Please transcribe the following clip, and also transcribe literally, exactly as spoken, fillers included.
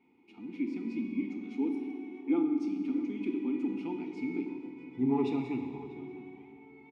尝试相信女主的说辞，让紧张追剧的观众稍感欣慰。你们会相信的吗？